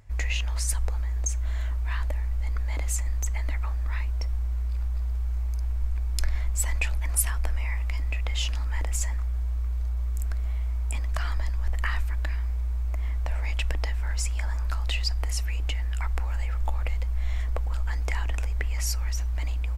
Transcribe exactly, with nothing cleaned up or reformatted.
nutritional supplements rather than medicines in their own right. Central and South American traditional medicine. In common with Africa, the rich but diverse healing cultures of this region are poorly recorded, but will undoubtedly be a source of many new